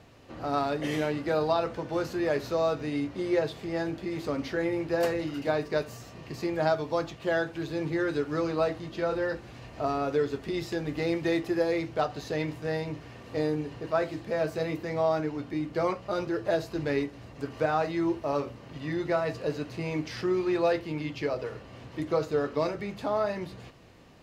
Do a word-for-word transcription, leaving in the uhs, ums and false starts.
Uh, you know, you get a lot of publicity. I saw the E S P N piece on training day. You guys got you seem to have a bunch of characters in here that really like each other. Uh, there was a piece in the game day today about the same thing. And if I could pass anything on, it would be don't underestimate the value of you guys as a team truly liking each other, because there are going to be times